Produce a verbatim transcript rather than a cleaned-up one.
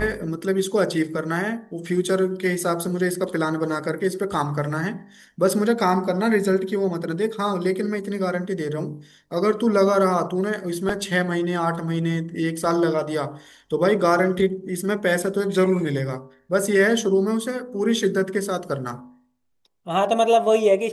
मतलब इसको अचीव करना है, वो फ्यूचर के हिसाब से मुझे इसका प्लान बना करके इस पे काम करना है। बस मुझे काम करना, रिजल्ट की वो मत न देख। हाँ लेकिन मैं इतनी गारंटी दे रहा हूँ, अगर तू लगा रहा, तूने इसमें छह महीने, आठ महीने, एक साल लगा दिया, तो भाई गारंटी इसमें पैसा तो जरूर मिलेगा। बस ये है शुरू में उसे पूरी शिद्दत के साथ करना। हाँ तो मतलब वही है कि